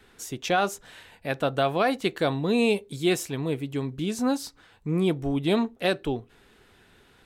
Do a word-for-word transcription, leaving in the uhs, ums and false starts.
сейчас это давайте-ка мы, если мы ведем бизнес, не будем эту